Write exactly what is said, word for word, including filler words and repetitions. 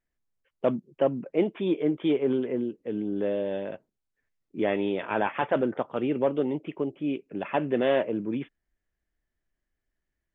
طب طب انت انت ال ال ال يعني على حسب التقارير برضو ان انت كنتي لحد ما البوليس